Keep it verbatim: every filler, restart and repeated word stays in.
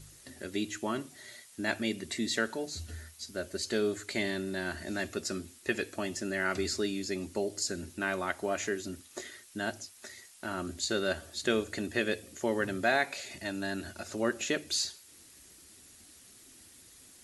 of each one, and that made the two circles so that the stove can, uh, and I put some pivot points in there, obviously using bolts and nylock washers and nuts. Um, so the stove can pivot forward and back, and then athwart ships.